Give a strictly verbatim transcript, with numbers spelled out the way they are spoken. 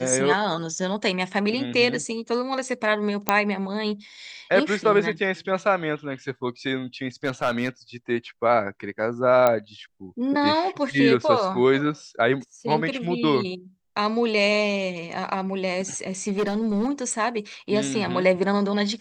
É, assim, há eu. anos. Eu não tenho. Minha família inteira, Uhum. assim, todo mundo é separado, meu pai, minha mãe, É, por isso enfim, talvez você né? tenha esse pensamento, né? Que você falou que você não tinha esse pensamento de ter, tipo, ah, querer casar, de, tipo, ter Não, porque, filho, pô, essas coisas. Aí sempre realmente mudou. vi a mulher, a, a mulher se, eh, se virando muito, sabe? E assim, a Uhum. mulher virando dona de